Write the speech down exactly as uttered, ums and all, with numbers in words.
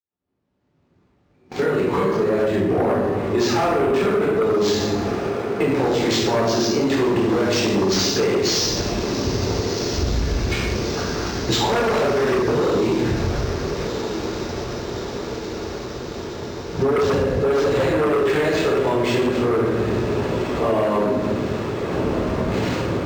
fairly quickly after you're born is how to interpret those impulse responses into a direction in space. There's quite a lot of variability. There's a, there's a head transfer function for um,